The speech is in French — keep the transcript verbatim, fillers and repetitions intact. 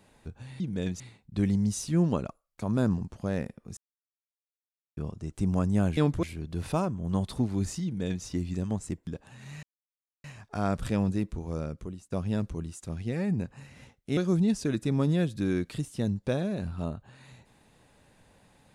même de l'émission, voilà. Quand même, on pourrait aussi sur des témoignages de femmes, on en trouve aussi, même si évidemment c'est à appréhender pour, pour l'historien, pour l'historienne. Et je vais revenir sur les témoignages de Christiane Père.